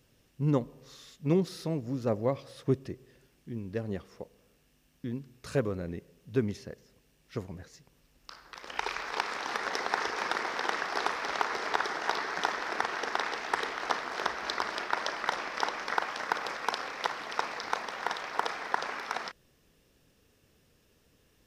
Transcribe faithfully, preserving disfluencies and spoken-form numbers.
Non, non sans vous avoir souhaité une dernière fois une très bonne année deux mille seize. Je vous remercie.